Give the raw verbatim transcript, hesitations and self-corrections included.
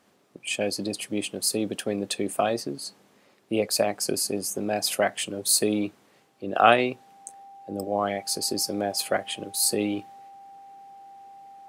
which shows the distribution of C between the two phases. The x-axis is the mass fraction of C in A, and the y-axis is the mass fraction of C